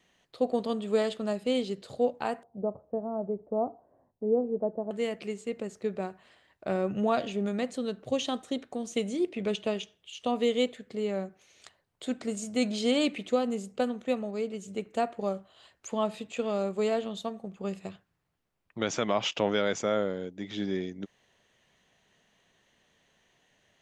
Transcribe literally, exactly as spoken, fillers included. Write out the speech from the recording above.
Trop contente du voyage qu'on a fait et j'ai trop hâte d'en refaire un avec toi. D'ailleurs, je vais pas tarder à te laisser parce que bah euh, moi, je vais me mettre sur notre prochain trip qu'on s'est dit. Et puis bah, je t'a- je t'enverrai toutes les, euh, toutes les idées que j'ai. Et puis toi, n'hésite pas non plus à m'envoyer les idées que tu as pour, euh, pour un futur euh, voyage ensemble qu'on pourrait faire. Bah, ça marche, je t'enverrai ça euh, dès que j'ai des